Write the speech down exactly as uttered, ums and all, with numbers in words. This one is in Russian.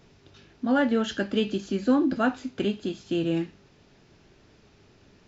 молодежка третий сезон двадцать третья серия